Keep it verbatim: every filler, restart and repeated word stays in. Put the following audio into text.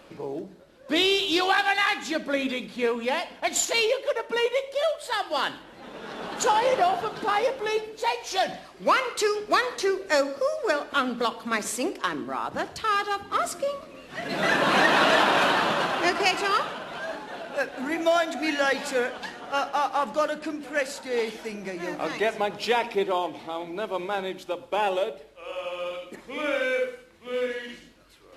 Bull. B, you haven't had your bleeding cue yet, and C, you're going to bleeding kill someone. Tie it off and pay a bleeding attention. One, two, one, two, oh, who will unblock my sink? I'm rather tired of asking. Okay, Tom? Uh, remind me later. Uh, uh, I've got a compressed air thingy. Oh, I'll get my jacket on. I'll never manage the ballad. Uh, Cliff, please.